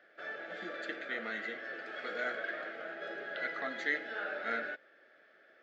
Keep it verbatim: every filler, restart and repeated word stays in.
Nothing particularly amazing, but they're, they're crunchy and